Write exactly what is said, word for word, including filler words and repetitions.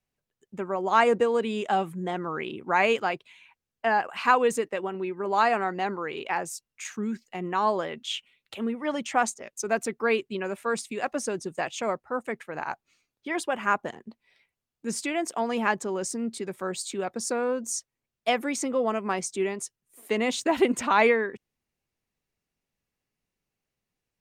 the reliability of memory, right? Like, uh, how is it that when we rely on our memory as truth and knowledge, can we really trust it? So that's a great, you know, the first few episodes of that show are perfect for that. Here's what happened. The students only had to listen to the first two episodes. Every single one of my students finished that entire